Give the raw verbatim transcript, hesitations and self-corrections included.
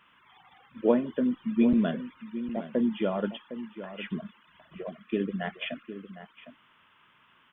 Boynton's wingman, Captain George Ashmun, was killed in action.